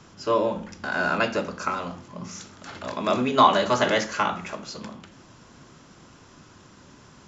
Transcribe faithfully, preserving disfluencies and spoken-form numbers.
so I like to have a car maybe not because I realise car a bit troublesome